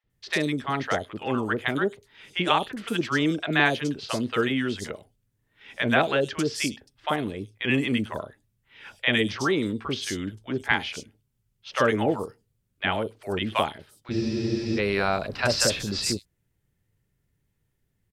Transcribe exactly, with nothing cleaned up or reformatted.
standing contract with owner Rick Hendrick, he opted for the dream imagined some thirty years ago. And that led to a seat, finally, in an IndyCar. And a dream pursued with passion. Starting over, now at forty-five. We did a, uh, a test session to see